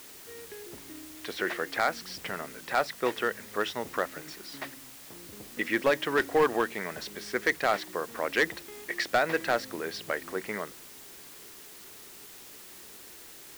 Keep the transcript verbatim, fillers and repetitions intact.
To search for tasks, turn on the task filter in Personal Preferences. If you'd like to record working on a specific task for a project, expand the task list by clicking on